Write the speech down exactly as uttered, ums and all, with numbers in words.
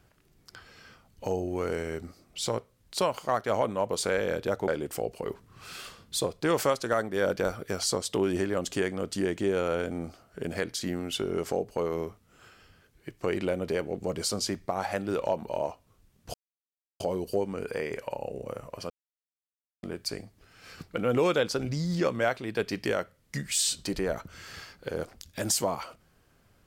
Og øh, så, så rakte jeg hånden op og sagde, at jeg kunne have lidt forprøve. Så det var første gang, det er, at jeg, jeg så stod i Helligåndskirken og dirigerede en, en halv times øh, forprøve på et eller andet der, hvor, hvor det sådan set bare handlede om at prøve rummet af og, øh, og sådan lidt ting. Men man nåede det altså lige og mærke lidt af det der gys, det der øh, ansvar.